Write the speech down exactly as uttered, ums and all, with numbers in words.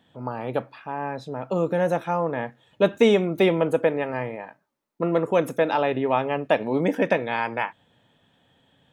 ไม้กับผ้าใช่ไหมเออก็น่าจะเข้านะแล้วธีมธีมมันจะเป็นยังไงอ่ะมันมันควรจะเป็นอะไรดีวะงานแต่งมุ้ยไม่เคยแต่งงานอ่ะ